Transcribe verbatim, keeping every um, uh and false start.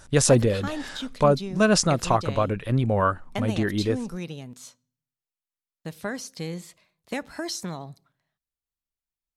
Yes, I did. But let us not talk about it anymore, my dear Edith. And they have two ingredients. The first is they're personal.